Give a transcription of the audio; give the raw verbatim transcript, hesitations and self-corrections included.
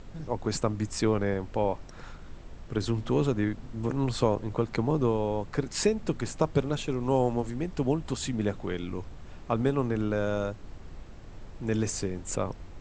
ho questa ambizione un po' presuntuosa di, non lo so, in qualche modo cre- sento che sta per nascere un nuovo movimento molto simile a quello, almeno nel- nell'essenza.